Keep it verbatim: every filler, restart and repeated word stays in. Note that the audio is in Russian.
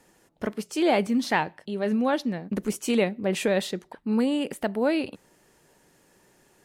пропустили один шаг и, возможно, допустили большую ошибку. Мы с тобой